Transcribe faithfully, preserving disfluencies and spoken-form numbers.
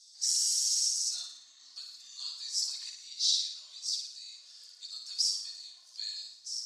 Some, but not, it's like a niche, you know, it's really, you don't have so many bands.